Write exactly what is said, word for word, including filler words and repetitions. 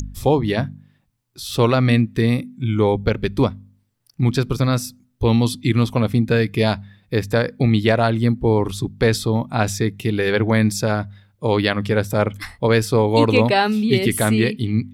fobia solamente lo perpetúa. Muchas personas podemos irnos con la finta de que ah, este, humillar a alguien por su peso hace que le dé vergüenza o ya no quiera estar obeso o gordo. Y que cambie. Y que cambie. Sí. Y